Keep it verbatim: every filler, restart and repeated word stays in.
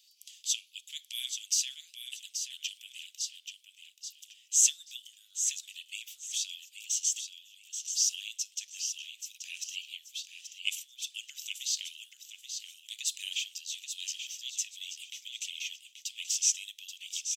So a quick bio on Sarah, and then we're going to jump in the episode. Jump in the episode. Sarah Milner has made a name for herself in the sustainability of science and technology for the past eight years. A Forbes under thirty scholar, under thirty scholar. Her biggest passions is using creativity and communication to make sustainability